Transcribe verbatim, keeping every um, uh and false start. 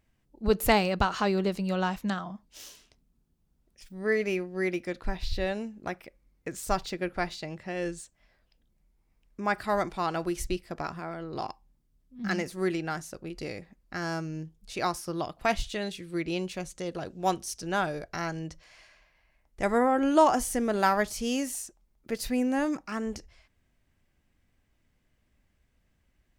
would say about how you're living your life now? It's really, really good question. Like, it's such a good question because my current partner, we speak about her a lot. Mm-hmm. And it's really nice that we do. Um, she asks a lot of questions. She's really interested, like wants to know. And there are a lot of similarities between them. And